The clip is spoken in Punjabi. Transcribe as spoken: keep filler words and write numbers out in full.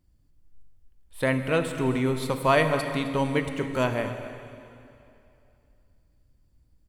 ਸੈਂਟਰਲ ਸਟੂਡੀਓ ਸਫਾਏ ਹਸਤੀ ਤੋਂ ਮਿਟ ਚੁੱਕਾ ਹੈ.